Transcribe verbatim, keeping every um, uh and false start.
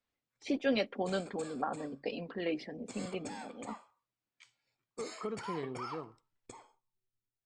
시중에 돈은 돈이 많으니까 인플레이션이 생기는 거예요. 그, 그렇게 되는 거죠.